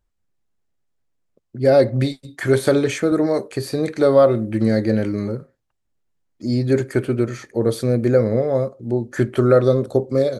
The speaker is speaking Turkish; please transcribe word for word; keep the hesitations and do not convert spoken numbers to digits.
Ya bir küreselleşme durumu kesinlikle var dünya genelinde. İyidir, kötüdür, orasını bilemem ama bu kültürlerden kopmaya